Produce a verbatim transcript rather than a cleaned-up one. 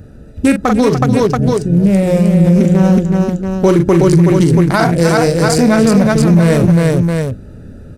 και παγκόσμιο. Πολύ, πολύ, πολύ, πολύ. Εσένα λέω να